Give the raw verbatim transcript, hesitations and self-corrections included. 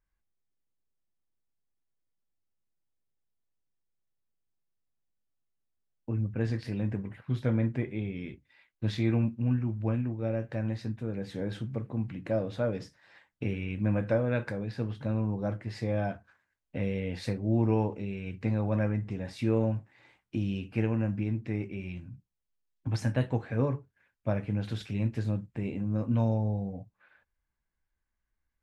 Uy, me parece excelente porque justamente eh, conseguir un, un lu- buen lugar acá en el centro de la ciudad es súper complicado, ¿sabes? Eh, me mataba la cabeza buscando un lugar que sea eh, seguro, eh, tenga buena ventilación y cree un ambiente eh, bastante acogedor para que nuestros clientes no, te, no, no